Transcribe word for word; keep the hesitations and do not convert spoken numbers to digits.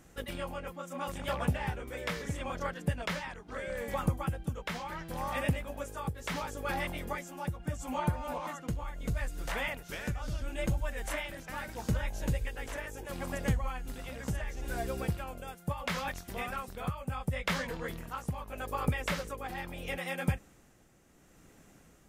You wanna put some house in your anatomy. You see more charges than a battery. While I'm riding through the park, and a nigga was talking smart, so I had to erase him like a pencil marker. When I pistol park, he best to vanish. A new nigga with a tannish like complexion. Nigga, they testing them cause they ride through the intersection. You ain't going nuts for much, and I'm gone off that greenery. I smoke on the bomb man, so I had me in the enemy.